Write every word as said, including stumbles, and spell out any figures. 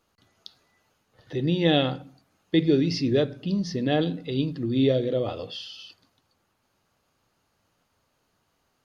Tenía periodicidad quincenal e incluía grabados.